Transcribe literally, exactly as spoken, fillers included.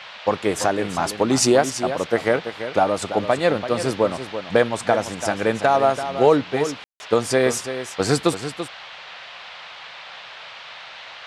porque salen más policías a proteger, claro, a su compañero. Entonces, bueno, vemos caras ensangrentadas, golpes. Entonces, pues estos...